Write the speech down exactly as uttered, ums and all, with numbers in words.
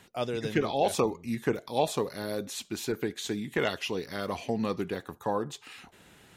other you than could also you could also add specifics. So you could actually add a whole nother deck of cards